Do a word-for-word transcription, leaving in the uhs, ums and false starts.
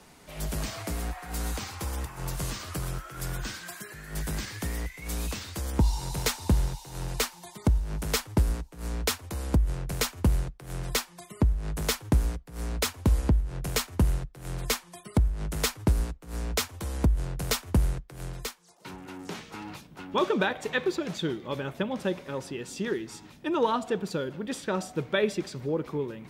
Welcome back to episode two of our Thermaltake L C S series. In the last episode, we discussed the basics of water cooling,